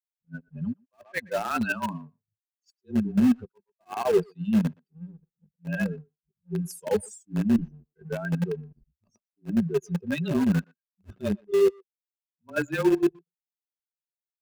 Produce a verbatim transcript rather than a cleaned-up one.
Né? Também não dá pra pegar, né, uma cena única total, assim, né, lençol sujo, pegar ainda as fugas, assim, também não, né? Mas eu,